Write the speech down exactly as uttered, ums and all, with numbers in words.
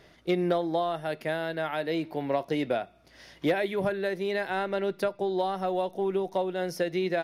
إن الله كان عليكم رقيبا. يا أيها الذين آمنوا اتقوا الله وقولوا قولا سديدا